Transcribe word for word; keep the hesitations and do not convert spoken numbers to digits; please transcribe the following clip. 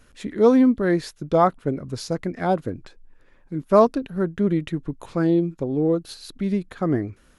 She early embraced the doctrine of the Second Advent and felt it her duty to proclaim the Lord's speedy coming.